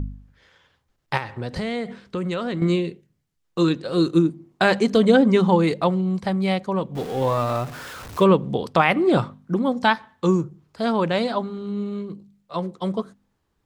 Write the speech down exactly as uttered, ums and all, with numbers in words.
À mà thế tôi nhớ hình như ừ ừ ừ à, ý tôi nhớ hình như hồi ông tham gia câu lạc bộ ờ, câu lạc bộ toán nhờ, đúng không ta? Ừ, thế hồi đấy ông ông ông có